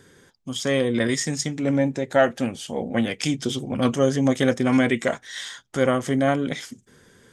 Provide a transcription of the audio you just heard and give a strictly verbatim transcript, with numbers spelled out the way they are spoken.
No sé, le dicen simplemente cartoons o muñequitos, como nosotros decimos aquí en Latinoamérica, pero al final